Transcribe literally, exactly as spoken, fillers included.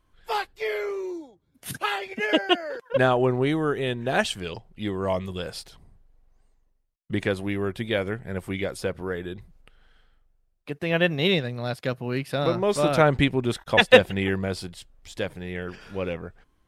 Fuck you, Tiger! Now, when we were in Nashville, you were on the list because we were together, and if we got separated. Good thing I didn't eat anything the last couple of weeks, huh? But most Fuck. of the time, people just call Stephanie or message Stephanie or whatever.